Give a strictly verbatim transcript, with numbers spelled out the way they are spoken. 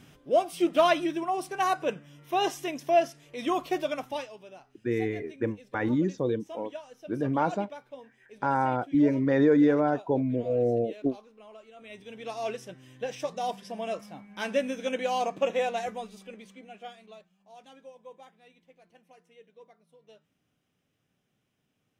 Once you die, you know what's gonna happen. First things first is your kids are gonna fight over that. De, de maíz o de, o de masa, uh, y en medio lleva como... He's going to be like, oh, listen, let's shut that off to someone else now. And then there's going to be, oh, I put here, like, everyone's just going to be screaming and shouting, like, oh, now we got to go back, now you can take like ten flights a year to go back and sort the...